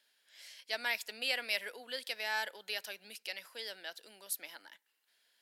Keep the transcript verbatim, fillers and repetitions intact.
Jag märkte mer och mer hur olika vi är och det har tagit mycket energi av mig att umgås med henne.